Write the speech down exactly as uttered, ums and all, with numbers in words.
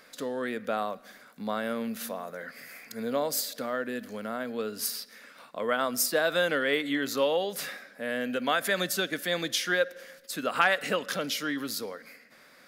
Story about my own father. And it all started when I was around seven or eight years old. And my family took a family trip to the Hyatt Hill Country Resort.